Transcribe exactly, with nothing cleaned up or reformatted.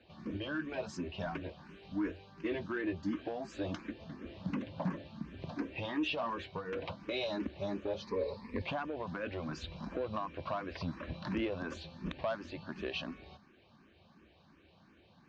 mirrored medicine cabinet with integrated deep bowl sink, hand shower sprayer, and hand flush toilet. Your cab over bedroom is cordoned off for privacy via this privacy partition.